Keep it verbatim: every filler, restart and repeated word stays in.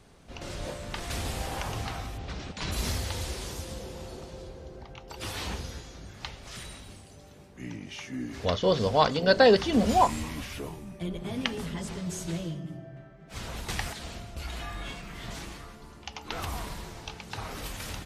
我说实话，应该带个净化。